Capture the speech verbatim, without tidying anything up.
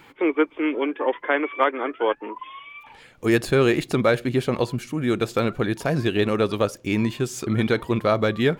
sitzen und auf keine Fragen antworten. Oh, jetzt höre ich zum Beispiel hier schon aus dem Studio, dass da eine Polizeisirene oder sowas Ähnliches im Hintergrund war bei dir.